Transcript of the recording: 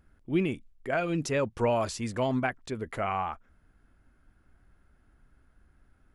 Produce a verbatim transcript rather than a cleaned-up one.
Winnie, go and tell Price he's gone back to the car.